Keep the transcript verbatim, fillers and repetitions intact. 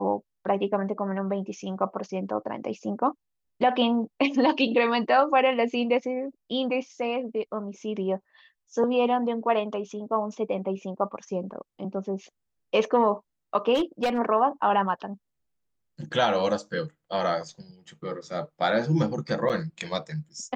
o prácticamente como en un veinticinco por ciento o treinta y cinco por ciento. Lo que, in- lo que incrementó fueron los índices, índices de homicidio. Subieron de un cuarenta y cinco a un setenta y cinco por ciento. Entonces, es como, ok, ya no roban, ahora matan. Claro, ahora es peor. Ahora es como mucho peor. O sea, para eso mejor que roben, que maten. Pues